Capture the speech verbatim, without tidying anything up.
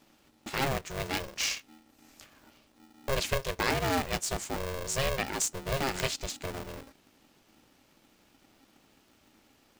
Pirate Revenge. Und ich finde die beide jetzt so vom Sehen der ersten Bilder richtig gelungen.